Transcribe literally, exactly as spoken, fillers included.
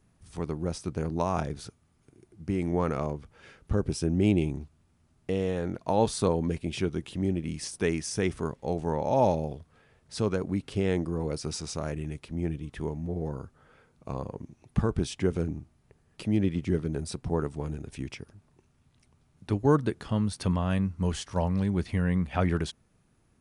for the rest of their lives, being one of purpose and meaning, and also making sure the community stays safer overall so that we can grow as a society and a community to a more um, purpose-driven, community-driven, and supportive one in the future. The word that comes to mind most strongly with hearing how you're just